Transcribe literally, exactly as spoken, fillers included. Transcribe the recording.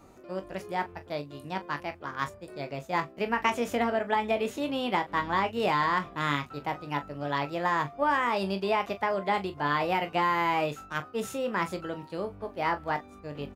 Tuh, terus dia packagingnya pakai plastik ya guys ya. Terima kasih sudah berbelanja di sini, datang lagi ya. Nah, kita tinggal tunggu lagi lah. Wah, ini dia kita udah dibayar guys. Tapi sih masih belum cukup ya buat studi